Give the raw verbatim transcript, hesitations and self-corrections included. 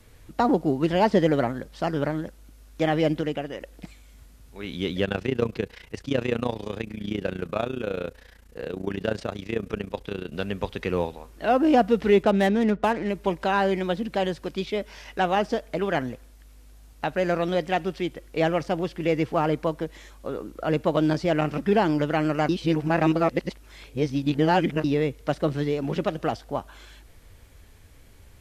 Pas beaucoup. Oui, le reste, c'était le branle. Ça, le branle, il y en avait un tous les quarts d'heure. Oui, il y en avait. Donc, est-ce qu'il y avait un ordre régulier dans le bal euh, où les danses arrivaient un peu dans n'importe quel ordre? Ah oui, à peu près quand même. Une, une polka, une mazurka, une scottish, la valse et le branle. Après, le rondo est là tout de suite. Et alors, ça bousculait des fois à l'époque. À l'époque, on dansait en reculant. Le branle là, chez le maramba. Et je dis là, parce qu'on faisait. Moi, j'ai pas de place, quoi.